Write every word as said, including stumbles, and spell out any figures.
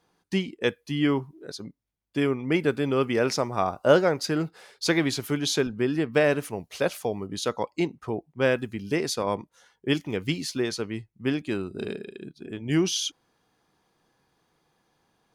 fordi at de jo, altså det er jo medier, det er noget, vi alle sammen har adgang til, så kan vi selvfølgelig selv vælge, hvad er det for nogle platforme, vi så går ind på, hvad er det, vi læser om, hvilken avis læser vi, hvilket øh, news